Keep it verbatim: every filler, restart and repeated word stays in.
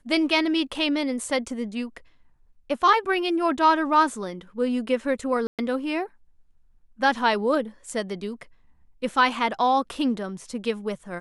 Then Ganymede came in and said to the Duke, "If I bring in your daughter Rosalind, will you give her to Orlando here?" "That I would," said the Duke, "if I had all kingdoms to give with her."